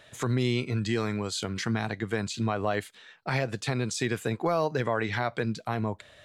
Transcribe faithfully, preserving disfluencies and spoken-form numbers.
For me, in dealing with some traumatic events in my life, I had the tendency to think, well, they've already happened. I'm okay.